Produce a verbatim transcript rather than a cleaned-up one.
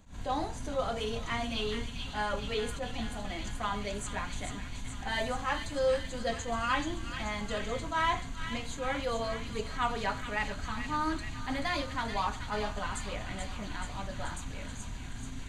Don't throw away any uh, waste component from the instruction. Uh, you have to do the drawing and the rotovap, make sure you recover your correct compound, and then you can wash all your glassware and clean up all the glassware.